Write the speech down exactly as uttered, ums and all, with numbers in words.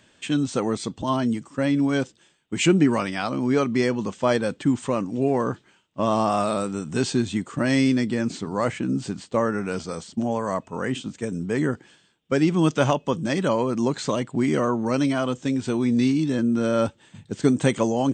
that we're supplying Ukraine with. We shouldn't be running out of them. We ought to be able to fight a two-front war. Uh, this is Ukraine against the Russians. It started as a smaller operation. It's getting bigger. But even with the help of NATO, it looks like we are running out of things that we need, and uh, it's going to take a long